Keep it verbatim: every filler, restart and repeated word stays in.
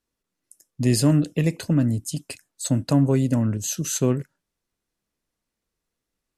Des ondes électromagnétiques sont envoyées dans le sous-sol.